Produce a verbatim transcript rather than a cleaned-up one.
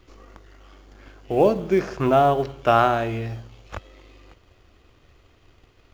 отдых на алтае